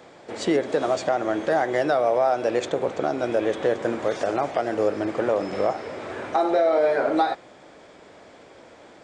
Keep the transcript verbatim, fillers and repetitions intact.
சரி எடுத்து நமஸ்காரம் பண்ணிட்டு அங்கேருந்து அவள் அந்த லிஸ்ட்டை கொடுத்தோன்னா அந்தந்த லிஸ்ட்டை எடுத்துன்னு போயிட்டாலும் பன்னெண்டு ஒரு மணிக்குள்ளே வந்துடுவா. அந்த